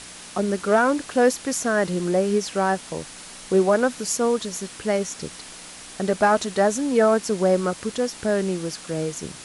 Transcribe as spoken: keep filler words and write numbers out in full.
On the ground close beside him lay his rifle, where one of the soldiers had placed it, and about a dozen yards away Maputa's pony was grazing.